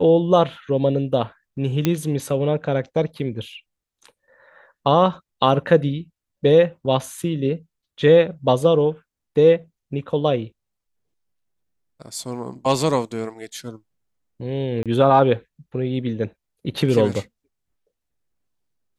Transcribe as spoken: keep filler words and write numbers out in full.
Oğullar romanında nihilizmi savunan karakter kimdir? A. Arkadi, B. Vassili, C. Bazarov, D. Nikolai. Ya sonra Bazarov diyorum, geçiyorum. Hmm, güzel abi. Bunu iyi bildin. iki bir oldu. iki bir.